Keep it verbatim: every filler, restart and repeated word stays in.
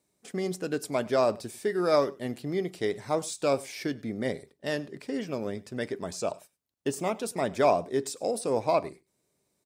which means that it's my job to figure out and communicate how stuff should be made, and occasionally to make it myself. It's not just my job, it's also a hobby.